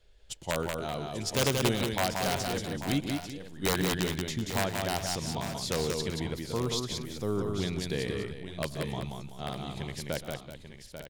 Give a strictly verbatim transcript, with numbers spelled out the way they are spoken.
part. Uh, instead of doing a podcast every week, we are going to be doing two podcasts a month. So it's going to be the first and third Wednesday of the month. Um, you can expect